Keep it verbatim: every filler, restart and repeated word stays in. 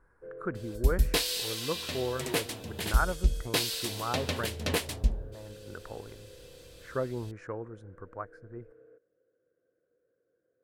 could he wish or look for that he would not have obtained through my friendship? Demanded Napoleon, shrugging his shoulders in perplexity.